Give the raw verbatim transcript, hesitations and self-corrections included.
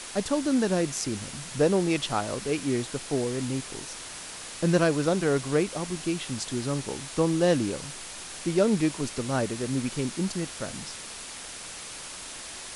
I told them that I had seen him, then only a child, eight years before in Naples, and that I was under great obligations to his uncle, Don Lelio. The young duke was delighted, and we became intimate friends.